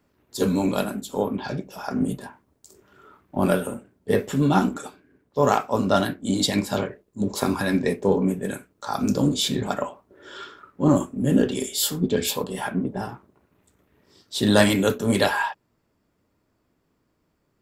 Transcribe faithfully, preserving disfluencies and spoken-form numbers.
전문가는 조언하기도 합니다. 오늘은 베푼 만큼 돌아온다는 인생사를 묵상하는 데 도움이 되는 감동 실화로 어느 며느리의 수기를 소개합니다. 신랑이 너뚱이라